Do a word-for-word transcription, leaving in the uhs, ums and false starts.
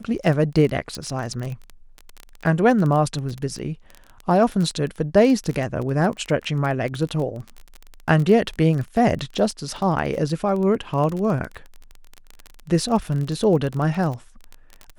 hardly ever did exercise me, and when the master was busy, I often stood for days together without stretching my legs at all, and yet being fed just as high as if I were at hard work. This often disordered my health,